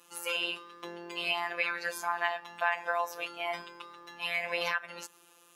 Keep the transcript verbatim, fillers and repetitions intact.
see, and we were just on a fun girls' weekend, and we happened to be